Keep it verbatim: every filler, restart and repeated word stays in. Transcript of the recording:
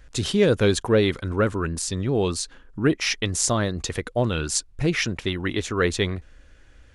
to hear those grave and reverend signors, rich in scientific honours, patiently reiterating,